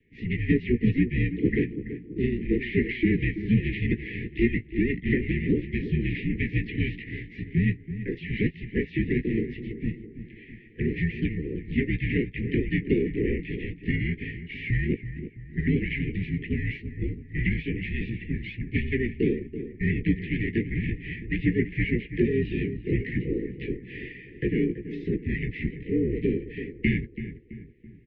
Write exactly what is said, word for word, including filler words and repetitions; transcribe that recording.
Civilisation possédée, on va chercher des origines, quelles étaient les démons des origines des Étrusques. C'était un sujet qui passionnait dans l'Antiquité. Alors justement, il y avait déjà tout un débat dans l'Antiquité sur l'origine des Étrusques, les origines des Étrusques. Et il n'y avait pas une doctrine établie, mais il y avait plusieurs thèses concurrentes. Alors, ça peut nous surprendre et